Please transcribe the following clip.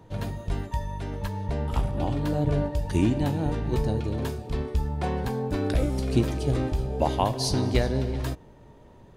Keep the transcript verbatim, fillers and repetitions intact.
armonlar qiynab o'tadi, qaytib ketgan baho singari